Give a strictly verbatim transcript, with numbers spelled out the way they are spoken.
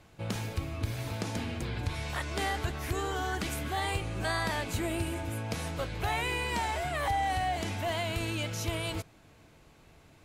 I never could explain my dreams, but baby,